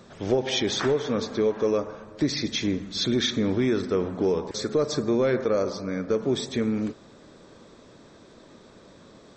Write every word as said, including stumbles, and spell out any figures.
В общей сложности около тысячи с лишним выездов в год. Ситуации бывают разные. Допустим,